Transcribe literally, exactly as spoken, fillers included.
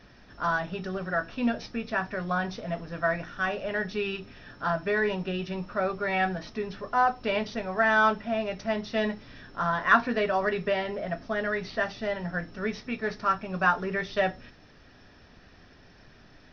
Uh, he delivered our keynote speech after lunch, and it was a very high energy, uh, very engaging program. The students were up, dancing around, paying attention. Uh, after they'd already been in a plenary session and heard three speakers talking about leadership,